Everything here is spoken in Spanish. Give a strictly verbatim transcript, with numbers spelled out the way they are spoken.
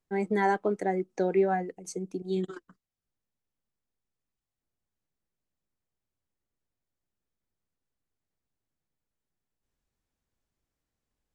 no es nada contradictorio al, al sentimiento.